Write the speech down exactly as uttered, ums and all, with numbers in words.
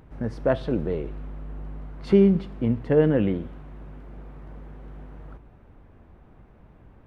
in a special way. Change internally.